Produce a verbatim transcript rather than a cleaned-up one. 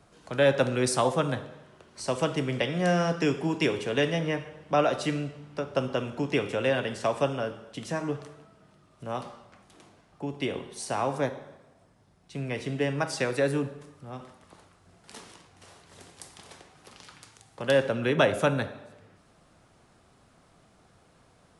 Còn đây là tầm lưới sáu phân này. sáu phân thì mình đánh từ cu tiểu trở lên nhé anh em. Bao loại chim tầm tầm cu tiểu trở lên là đánh sáu phân là chính xác luôn. Đó. Cu tiểu, sáo, vẹt, chim ngày chim đêm, mắt xéo, rẽ run. Đó. Còn đây là tấm lưới bảy phân này.